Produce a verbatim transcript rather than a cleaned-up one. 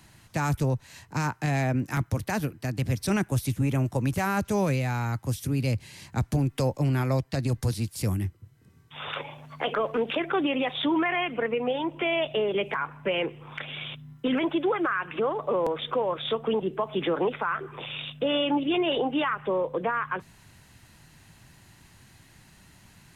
Ha, ehm, ha portato tante persone a costituire un comitato e a costruire appunto una lotta di opposizione. Ecco, cerco di riassumere brevemente eh, le tappe. Il ventidue maggio oh, scorso, quindi pochi giorni fa, eh, mi viene inviato da